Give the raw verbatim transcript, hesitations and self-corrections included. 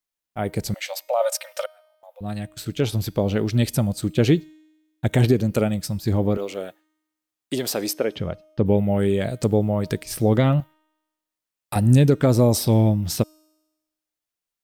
Aj keď som išiel s plaveckým tréningom alebo na nejakú súťaž, som si povedal, že už nechcem moc súťažiť a každý jeden tréning som si hovoril, že idem sa vystrečovať. To bol môj, to bol môj taký slogan a nedokázal som sa